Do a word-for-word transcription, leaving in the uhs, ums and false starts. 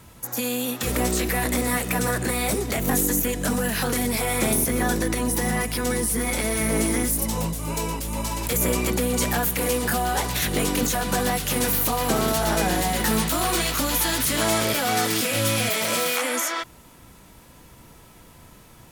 You got your girl and I got my man. They're fast asleep and we're holding hands. Say all the things that I can resist. Is it the danger of getting caught? Making trouble I can't afford. Come pull me closer to your kiss.